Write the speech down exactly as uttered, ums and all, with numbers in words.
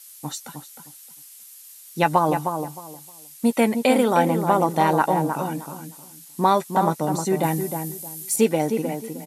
Ja valo. Miten erilainen valo täällä onkaan. Malttamaton sydän, sivelti.